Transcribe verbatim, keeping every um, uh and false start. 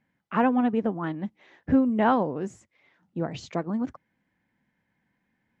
I don't want to be the one who knows you are struggling with